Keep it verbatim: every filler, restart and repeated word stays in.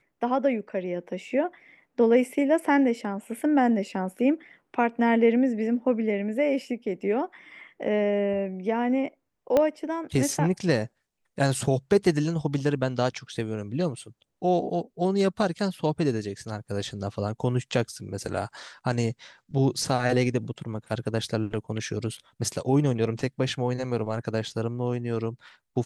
daha da yukarıya taşıyor. Dolayısıyla sen de şanslısın, ben de şanslıyım. Partnerlerimiz bizim hobilerimize eşlik ediyor. Ee, Yani o açıdan mesela Kesinlikle. Yani sohbet edilen hobileri ben daha çok seviyorum, biliyor musun? O, o onu yaparken sohbet edeceksin arkadaşınla falan, konuşacaksın mesela. Hani bu sahile gidip oturmak, arkadaşlarla konuşuyoruz. Mesela oyun oynuyorum, tek başıma oynamıyorum, arkadaşlarımla oynuyorum. Bu